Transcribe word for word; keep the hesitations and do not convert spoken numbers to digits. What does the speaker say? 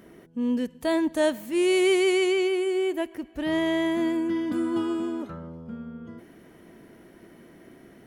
De tanta vida que prendo